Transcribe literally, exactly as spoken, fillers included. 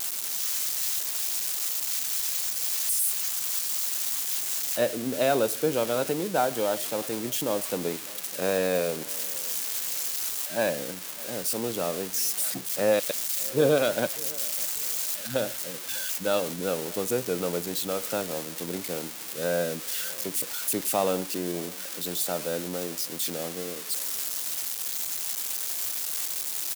É, ela é super jovem, ela tem minha idade, eu acho que ela tem vinte e nove também. É, é, é somos jovens. É. Não, não, com certeza, não, mas vinte e nove tá jovem, tô brincando. É, fico, fico falando que a gente tá velho, mas vinte e nove é...